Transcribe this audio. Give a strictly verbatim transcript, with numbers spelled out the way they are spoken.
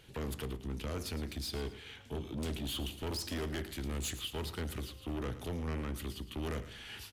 Planinska dokumentacija, neki, se, neki su sportski objekti, znači sportska infrastruktura, komunalna infrastruktura,